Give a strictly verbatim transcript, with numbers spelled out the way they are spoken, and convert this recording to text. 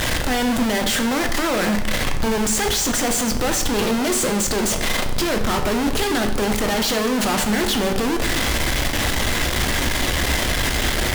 I am the match for my hour, and when such successes blessed me in this instance, dear Papa, you cannot think that I shall leave off matchmaking.